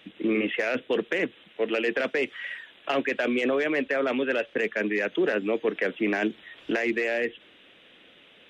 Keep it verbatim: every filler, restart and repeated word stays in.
iniciadas por P, por la letra P. Aunque también obviamente hablamos de las precandidaturas, ¿no? Porque al final la idea es